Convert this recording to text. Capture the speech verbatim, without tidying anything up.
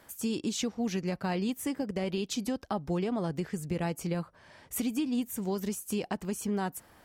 Еще хуже для коалиции, когда речь идет о более молодых избирателях. Среди лиц в возрасте от восемнадцати